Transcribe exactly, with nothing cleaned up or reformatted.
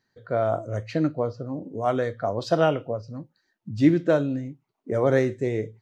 యొక్క రక్షణ కోసం, వాళ్ళ యొక్క అవసరాల కోసం జీవితాలని ఎవరైతే